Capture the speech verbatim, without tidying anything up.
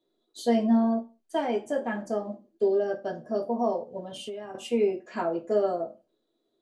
所以呢，在这当中读了本科过后，我们需要去考一个